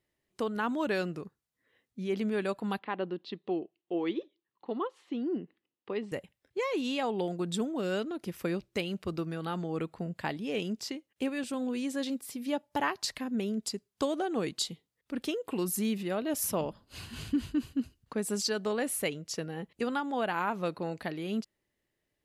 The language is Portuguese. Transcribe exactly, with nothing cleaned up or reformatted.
tô namorando. E ele me olhou com uma cara do tipo, oi? Como assim? Pois é. E aí, ao longo de um ano, que foi o tempo do meu namoro com o Caliente, eu e o João Luiz, a gente se via praticamente toda noite. Porque, inclusive, olha só, coisas de adolescente, né? Eu namorava com o Caliente